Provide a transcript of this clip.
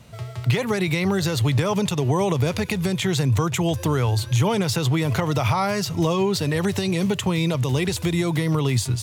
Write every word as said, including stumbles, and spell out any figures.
Get ready, gamers, as we delve into the world of epic adventures and virtual thrills. Join us as we uncover the highs, lows, and everything in between of the latest video game releases.